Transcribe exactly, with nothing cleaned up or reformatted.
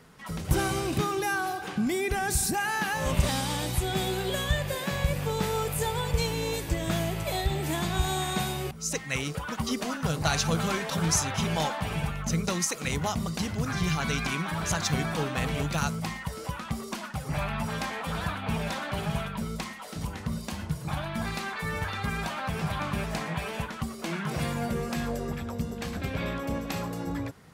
悉尼墨爾本兩大賽區同時揭幕，請到悉尼或墨爾本以下地點索取報名表格。